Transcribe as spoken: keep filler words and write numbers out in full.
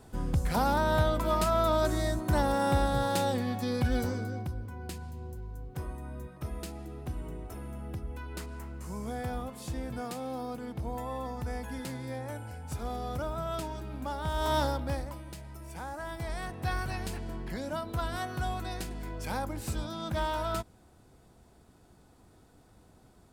가버린 날들을 후회 없이 너를 보내기엔 서러운 마음에 사랑했다는 그런 말로는 잡을 수가 없